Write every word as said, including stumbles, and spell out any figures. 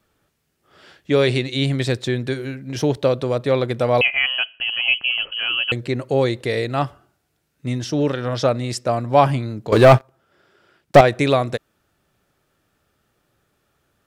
joihin ihmiset synty, suhtautuvat jollakin tavalla oikeina, niin suurin osa niistä on vahinkoja tai tilanteita,